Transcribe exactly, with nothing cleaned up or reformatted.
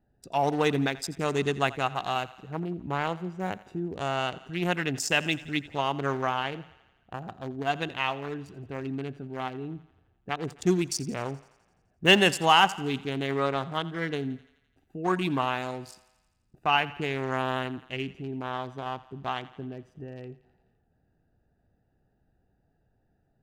all the way to Mexico. They did like a, uh, how many miles was that? Two, uh, three hundred seventy-three kilometer ride, uh, eleven hours and thirty minutes of riding. That was two weeks ago. Then this last weekend, they rode one hundred forty miles, five K run, eighteen miles off the bike the next day.